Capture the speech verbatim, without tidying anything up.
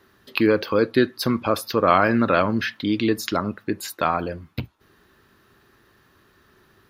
Gehört heute zum pastoralen Raum Steglitz-Lankwitz-Dahlem.